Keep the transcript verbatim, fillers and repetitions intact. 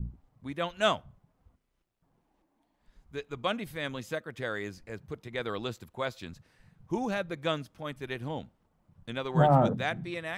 We don't know. The, the Bundy family secretary has, has put together a list of questions. Who had the guns pointed at whom? In other words, uh, would that be an